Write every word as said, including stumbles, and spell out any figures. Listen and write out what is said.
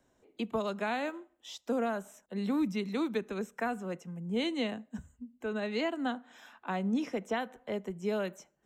И полагаем, что раз люди любят высказывать мнение, то, наверное, они хотят это делать